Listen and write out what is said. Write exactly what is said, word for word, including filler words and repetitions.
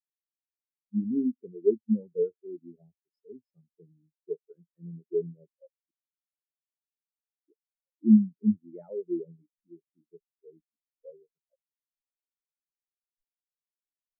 unique and original, therefore you have to say something different. And in a game like that, in, in reality, only two or three different ways you can go with it.